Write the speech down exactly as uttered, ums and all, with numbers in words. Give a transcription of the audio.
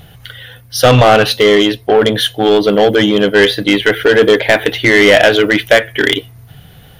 Some monasteries, boarding schools, and older universities refer to their cafeteria as a refectory.